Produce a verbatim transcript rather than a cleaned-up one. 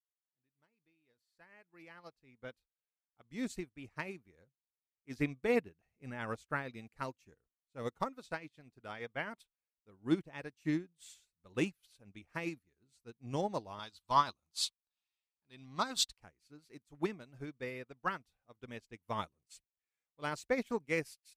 And it may be a sad reality, but abusive behaviour is embedded in our Australian culture. So a conversation today about the root attitudes, beliefs and behaviours that normalise violence. And in most cases, it's women who bear the brunt of domestic violence. Well, our special guest